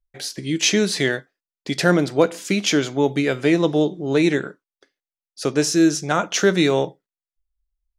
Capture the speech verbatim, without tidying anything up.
that you choose here determines what features will be available later. So this is not trivial.